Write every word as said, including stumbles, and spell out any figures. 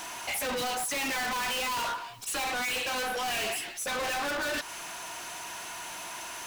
So we'll extend our body out, separate those legs. So whatever